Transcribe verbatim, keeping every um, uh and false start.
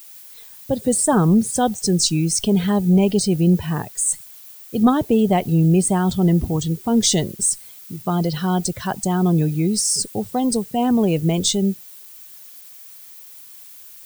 But for some, substance use can have negative impacts. It might be that you miss out on important functions, you find it hard to cut down on your use, or friends or family have mentioned